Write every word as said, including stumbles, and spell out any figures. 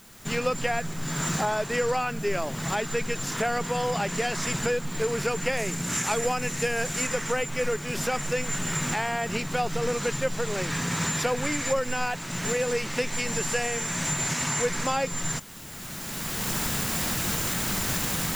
You look at uh, the Iran deal. I think it's terrible. I guess he felt it was okay. I wanted to either break it or do something, and he felt a little bit differently. So we were not really thinking the same. With Mike,